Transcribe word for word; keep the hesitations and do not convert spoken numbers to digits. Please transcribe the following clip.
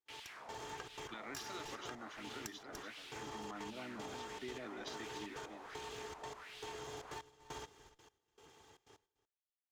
La resta de persones entrevistades romandran a l'espera de ser examinades.